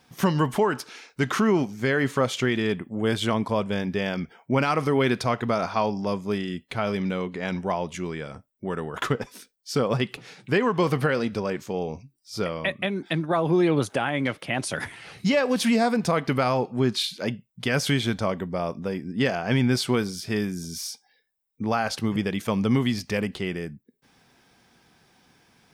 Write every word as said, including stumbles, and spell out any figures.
From reports, the crew, very frustrated with Jean-Claude Van Damme, went out of their way to talk about how lovely Kylie Minogue and Raul Julia were to work with. So, like, they were both apparently delightful. So, and and, and Raul Julia was dying of cancer. Yeah, which we haven't talked about, which I guess we should talk about. Like, yeah, I mean, this was his last movie that he filmed. The movie's dedicated